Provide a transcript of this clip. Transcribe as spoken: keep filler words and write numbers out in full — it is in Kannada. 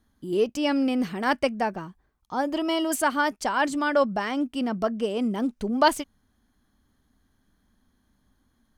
ಎ.ಟಿ.ಎಂ.ನಿಂದ್ ಹಣ ತೆಗ್ದಾಗ ಅದ್ರ್ ಮೇಲೂ ಸಹ ಚಾರ್ಜ್ ಮಾಡೋ ಬ್ಯಾಂಕಿನ ಬಗ್ಗೆ ನಂಗ್ ತುಂಬಾ ಸಿಟ್.